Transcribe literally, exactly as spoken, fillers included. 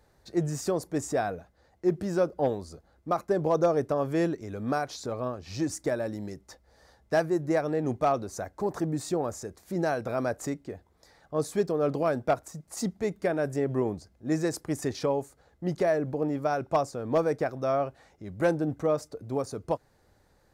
Édition spéciale. Épisode onze. Martin Brodeur est en ville et le match se rend jusqu'à la limite. David Desharnais nous parle de sa contribution à cette finale dramatique. Ensuite, on a le droit à une partie typique canadien Bruins. Les esprits s'échauffent, Michael Bournival passe un mauvais quart d'heure et Brandon Prost doit se porter.